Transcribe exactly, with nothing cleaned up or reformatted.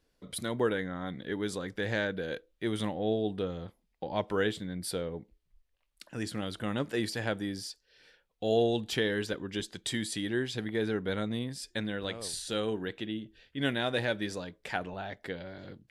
snowboarding on, it was like they had uh, it was an old uh, operation, and so at least when I was growing up, they used to have these old chairs that were just the two seaters. Have you guys ever been on these? And they're like oh. so rickety. You know, now they have these like Cadillac uh,